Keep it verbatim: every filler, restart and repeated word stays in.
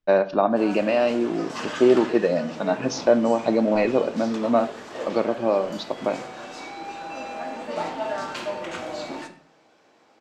في العمل الجماعي وفي الخير وكده يعني، فانا حاسس فعلا ان هو حاجه مميزه واتمنى ان انا اجربها مستقبلا.